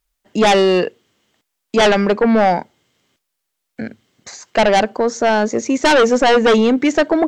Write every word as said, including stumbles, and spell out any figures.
y al, y al hombre como pues, cargar cosas y así, ¿sabes? O sea, desde ahí empieza como